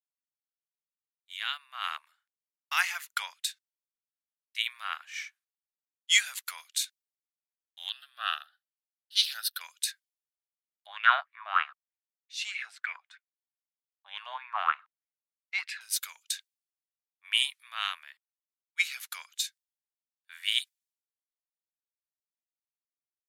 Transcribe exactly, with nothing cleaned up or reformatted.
Ja mam. I have got. Ty masz. You have got. On ma. He has got. Ona ma. She has got. Ono ma. It has got. My mamy. We have got. Wy